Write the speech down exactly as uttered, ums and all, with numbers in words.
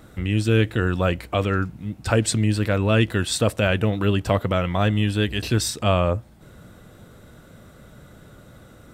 music or like other types of music I like or stuff that I don't really talk about in my music. It's just uh